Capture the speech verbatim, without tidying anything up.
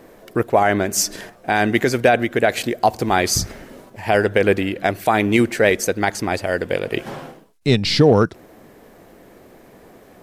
requirements. And because of that, we could actually optimize heritability and find new traits that maximize heritability. In short,